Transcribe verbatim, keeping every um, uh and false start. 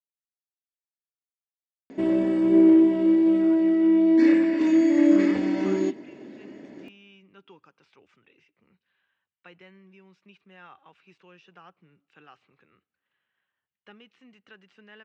Die Naturkatastrophenrisiken, bei denen wir uns nicht mehr auf historische Daten verlassen können. Damit sind die traditionellen